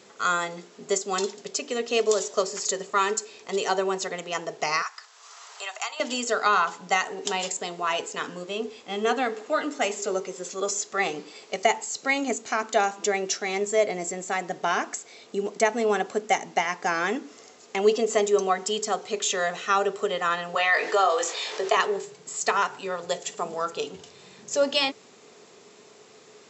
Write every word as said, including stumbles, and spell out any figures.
on this one particular cable is closest to the front, and the other ones are going to be on the back. You know, if any of these are off, that might explain why it's not moving. And another important place to look is this little spring. If that spring has popped off during transit and is inside the box, you definitely want to put that back on. And we can send you a more detailed picture of how to put it on and where it goes, but that will stop your lift from working. So again,